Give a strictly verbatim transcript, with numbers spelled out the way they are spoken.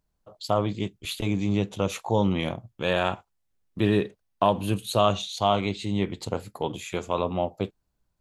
sabit yetmişte gidince trafik olmuyor veya biri absürt sağ, sağa geçince bir trafik oluşuyor falan muhabbet